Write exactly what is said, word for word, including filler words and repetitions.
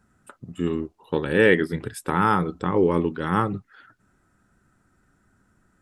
de colegas, emprestado, tal, ou alugado.